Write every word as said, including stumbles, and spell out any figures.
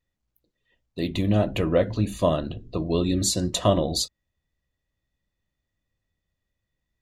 They do not directly fund the Williamson Tunnels